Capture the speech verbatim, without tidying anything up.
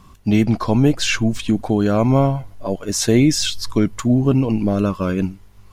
Neben Comics schuf Yokoyama auch Essays, Skulpturen und Malereien.